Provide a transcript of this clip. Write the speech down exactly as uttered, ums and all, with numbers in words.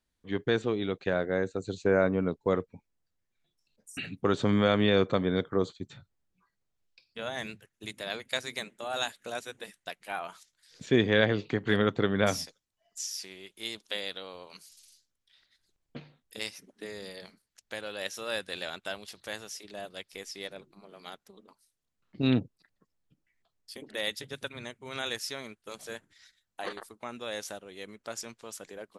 Yo peso y lo que haga es hacerse daño en el cuerpo. Por eso me da miedo también el CrossFit. Yo en, literal casi que en todas las clases destacaba. Sí, era el que Pero, primero terminaba. sí, sí, y pero, este, pero de eso de, de levantar mucho peso, sí, la verdad que sí era como lo más duro. Mm, Sí, de hecho yo terminé con una lesión, entonces ahí fue cuando desarrollé mi pasión por salir a correr.